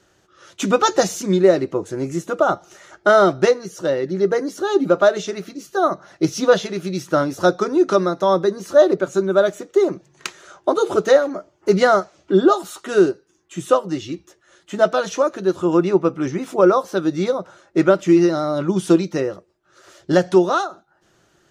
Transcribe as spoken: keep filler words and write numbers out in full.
Tu peux pas t'assimiler à l'époque, ça n'existe pas. Un Ben Israël, il est Ben Israël, il va pas aller chez les Philistins. Et s'il va chez les Philistins, il sera connu comme un temps un Ben Israël et personne ne va l'accepter. En d'autres termes, eh bien, lorsque tu sors d'Égypte, tu n'as pas le choix que d'être relié au peuple juif, ou alors ça veut dire, eh ben, tu es un loup solitaire. La Torah